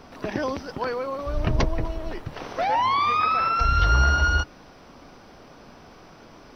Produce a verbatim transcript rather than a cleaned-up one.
The hell is it? Wait, wait, wait, wait, wait, wait, wait, wait, wait.